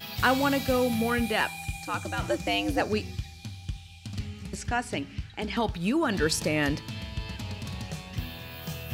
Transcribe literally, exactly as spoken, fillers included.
I want to go more in depth, talk about the things that we discussing and help you understand